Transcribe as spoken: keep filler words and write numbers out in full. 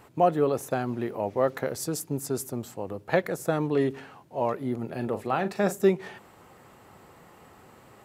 module assembly or worker assistance systems for the pack assembly or even end-of-line testing.